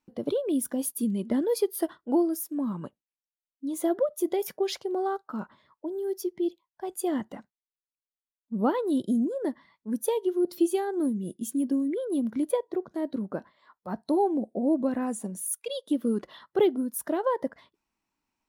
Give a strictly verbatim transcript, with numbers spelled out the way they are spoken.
В это время из гостиной доносится голос мамы. «Не забудьте дать кошке молока, у нее теперь котята». Ваня и Нина вытягивают физиономии и с недоумением глядят друг на друга. Потом оба разом вскрикивают, прыгают с кроваток